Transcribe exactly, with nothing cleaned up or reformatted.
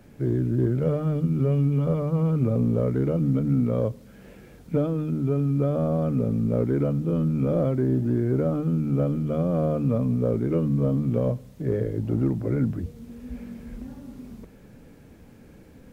La la la la la la la la la la la la la la la la la. E dove lo parli?